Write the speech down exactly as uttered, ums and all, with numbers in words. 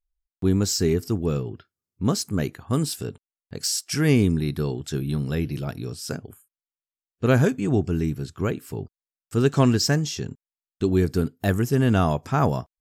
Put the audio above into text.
We must save the world, must make Hunsford extremely dull to a young lady like yourself. But I hope you will believe us grateful for the condescension that we have done everything in our power